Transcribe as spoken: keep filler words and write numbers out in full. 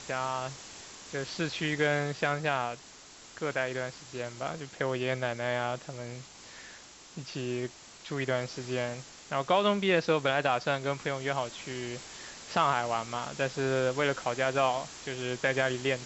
家就市区跟乡下各待一段时间吧，就陪我爷爷奶奶呀、啊、他们一起住一段时间。然后高中毕业的时候本来打算跟朋友约好去上海玩嘛，但是为了考驾照就是在家里练